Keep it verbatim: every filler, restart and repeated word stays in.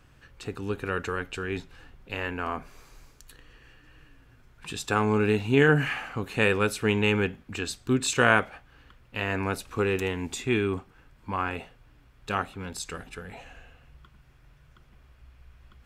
take a look at our directories, and uh, just downloaded it here. Okay, let's rename it just Bootstrap, and let's put it into my documents directory.